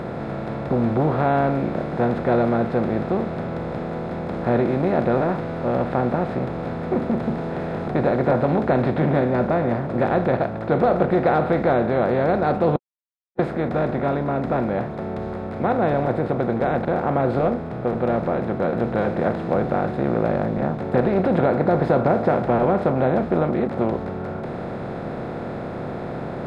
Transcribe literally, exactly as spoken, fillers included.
tumbuhan dan segala macam itu hari ini adalah e, fantasi. Tidak kita temukan di dunia nyatanya, nggak ada. Coba pergi ke Afrika juga, ya kan? Atau kita di Kalimantan ya, mana yang masih seperti nggak ada. Amazon beberapa juga sudah dieksploitasi wilayahnya. Jadi itu juga kita bisa baca bahwa sebenarnya film itu